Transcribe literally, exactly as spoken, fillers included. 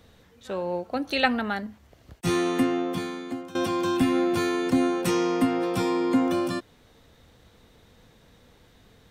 So, konti lang naman.